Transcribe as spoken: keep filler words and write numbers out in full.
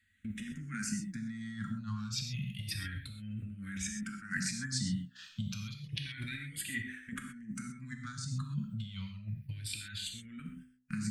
un tiempo para así tener una base y saber cómo moverse entre reacciones y, y todo eso, porque la verdad digamos que el conocimiento es muy básico, guión o slash nulo,